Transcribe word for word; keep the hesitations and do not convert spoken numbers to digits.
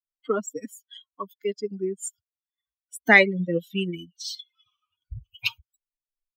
process of getting this style in the village.